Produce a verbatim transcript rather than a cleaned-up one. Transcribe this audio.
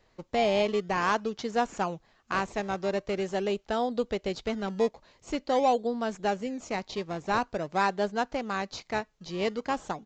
do P L da adultização. A senadora Tereza Leitão, do P T de Pernambuco, citou algumas das iniciativas aprovadas na temática de educação.